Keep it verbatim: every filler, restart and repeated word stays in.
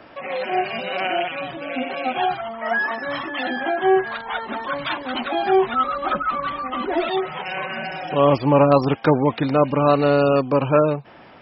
أزمر أزرك وكيلنا برهان برهان